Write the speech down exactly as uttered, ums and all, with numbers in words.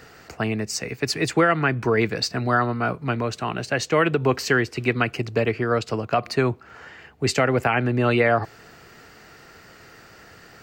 playing it safe. It's it's where I'm my bravest and where I'm my, my most honest. I started the book series to give my kids better heroes to look up to. We started with I'm Emile Yair.